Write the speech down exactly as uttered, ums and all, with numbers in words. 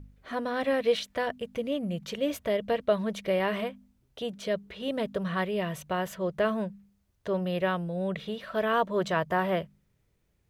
हमारा रिश्ता इतने निचले स्तर पर पहुँच गया है कि जब भी मैं तुम्हारे आस पास होता हूँ तो मेरा मूड ही खराब हो जाता है।